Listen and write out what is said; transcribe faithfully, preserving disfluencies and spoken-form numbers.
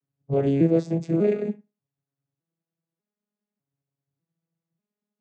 What are you listening to lately?